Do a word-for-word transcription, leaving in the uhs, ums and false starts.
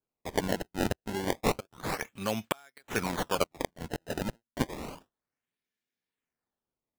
Non paga se non sto